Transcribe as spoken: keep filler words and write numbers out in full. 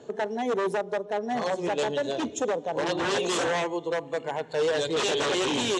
দরকার নাই, রোজার দরকার নাই, হজ যাকাতের কিচ্ছু দরকার নাই।